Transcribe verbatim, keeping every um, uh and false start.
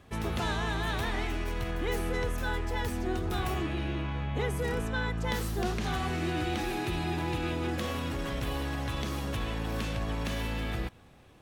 This is my testimony. This is my testimony.